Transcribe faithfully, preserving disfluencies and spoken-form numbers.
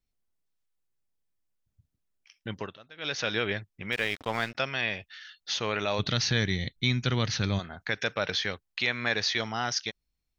Lo importante es que le salió bien. Y mira, y coméntame sobre la otra serie, Inter Barcelona. ¿Qué te pareció? ¿Quién mereció más? ¿Quién?